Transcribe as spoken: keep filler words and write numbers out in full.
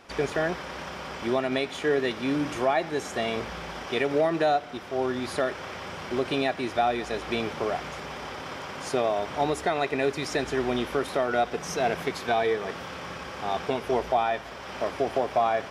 is concerned, you want to make sure that you drive this thing, get it warmed up before you start looking at these values as being correct. So almost kind of like an O two sensor, when you first start up, it's at a fixed value like uh, zero point four five or four four five.